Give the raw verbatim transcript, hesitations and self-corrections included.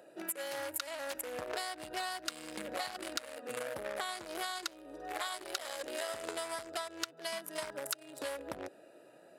Baby, baby, baby, baby, honey, honey, honey, honey, oh, no one got me place, we have a season.